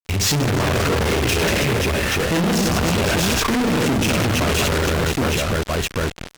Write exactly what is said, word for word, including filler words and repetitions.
Vice President.